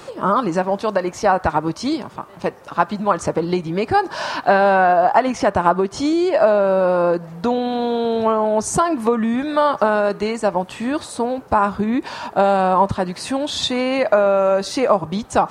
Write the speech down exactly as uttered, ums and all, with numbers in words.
Hein, les aventures d'Alexia Tarabotti, enfin, en fait, rapidement, elle s'appelle Lady Macon. Euh, Alexia Tarabotti, euh, dont cinq volumes euh, des aventures sont parus euh, en traduction chez, euh, chez Orbit.